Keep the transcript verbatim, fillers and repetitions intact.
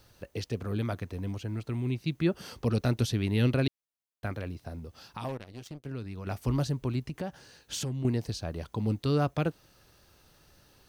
este problema que tenemos en nuestro municipio, por lo tanto se vinieron realizando. Están realizando. Ahora, yo siempre lo digo, las formas en política son muy necesarias, como en toda parte.